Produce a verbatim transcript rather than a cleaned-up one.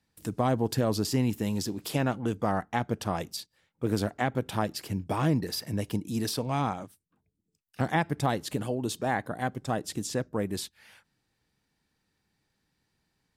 the Bible tells us anything, is that we cannot live by our appetites, because our appetites can bind us and they can eat us alive. Our appetites can hold us back. Our appetites can separate us